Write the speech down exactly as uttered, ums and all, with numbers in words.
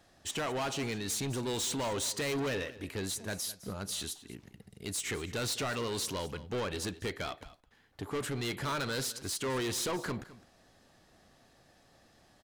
You start watching and it seems a little slow, stay with it, because that's, well, that's just, it's true. It does start a little slow, but boy, does it pick up. To quote from The Economist, the story is so com